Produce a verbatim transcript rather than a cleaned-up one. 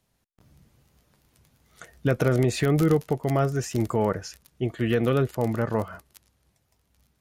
La transmisión duró poco más de cinco horas, incluyendo la alfombra roja.